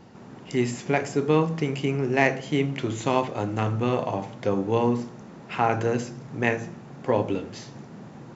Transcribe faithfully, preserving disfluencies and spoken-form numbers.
his flexible thinking led him to solve a number of the world's hardest math problems